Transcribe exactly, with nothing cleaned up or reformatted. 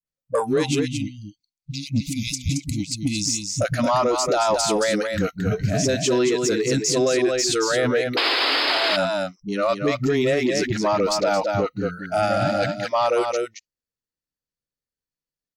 originally is a Kamado-style ceramic cook. Essentially, it's an insulated ceramic. Uh, you know, a big green egg is a Kamado-style cooker. Uh, a Kamado